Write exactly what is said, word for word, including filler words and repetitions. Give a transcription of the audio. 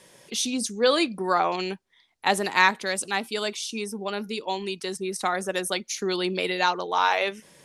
She's really grown as an actress, and I feel like she's one of the only Disney stars that has, like, truly made it out alive.